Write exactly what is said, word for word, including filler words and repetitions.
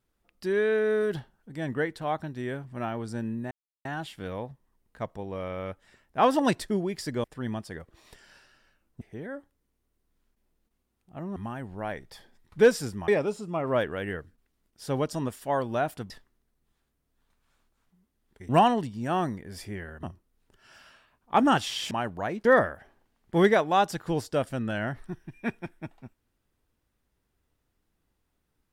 Dude, again, great talking to you. When I was in Nashville, a couple, uh, that was only two weeks ago, three months ago. Here? I don't know. My right. This is my, yeah, this is my right, right here. So what's on the far left of, Ronald Young is here. Huh. I'm not sure. My right? Sure. But we got lots of cool stuff in there.